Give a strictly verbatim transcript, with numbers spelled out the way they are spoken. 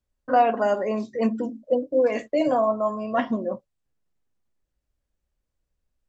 La verdad, en, en tu, en tu este no, no me imagino.